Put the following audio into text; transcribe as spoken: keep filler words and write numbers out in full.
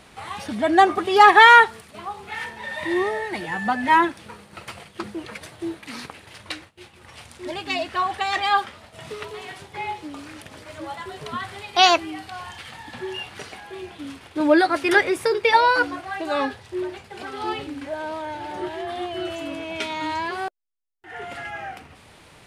Sudlanan po niya ha. Hmm, nayabag na. Dali kay ikaw o kay Areo. Eh. Nawala ka tilo. Isunti o. Ito.